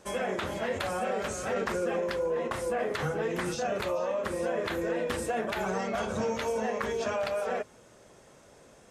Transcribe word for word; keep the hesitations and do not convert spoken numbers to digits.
همیشه